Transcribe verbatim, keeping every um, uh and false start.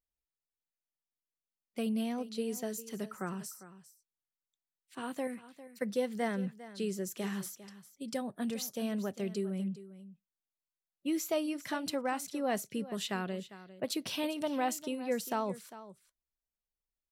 They nailed Jesus to the cross. Father, forgive them, Jesus gasped. They don't understand what they're doing. You say you've come to rescue us, people shouted, but you can't even rescue yourself.